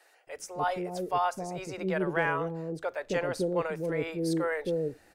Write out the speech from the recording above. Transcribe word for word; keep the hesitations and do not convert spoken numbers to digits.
It's light, it's fast, it's easy to get around. It's got that generous one oh three screw inch